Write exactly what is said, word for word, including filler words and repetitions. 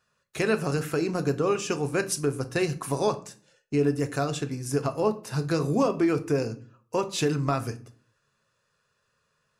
כלב הרפאים הגדול שרובץ בבתי הקברות, ילד יקר שלי, זה האות הגרוע ביותר, אות של מוות.